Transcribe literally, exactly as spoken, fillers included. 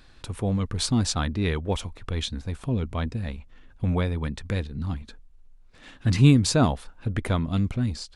to form a precise idea what occupations they followed by day and where they went to bed at night. And he himself had become unplaced.